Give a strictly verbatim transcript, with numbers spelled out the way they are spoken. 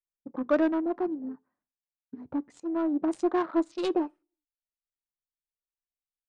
心の中には、私の居場所が欲しいです。